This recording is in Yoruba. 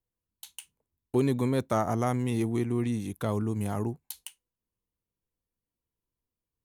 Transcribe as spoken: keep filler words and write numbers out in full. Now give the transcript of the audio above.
Onígun mẹ́ta alámì ewé lórí ìyíká olómi aró.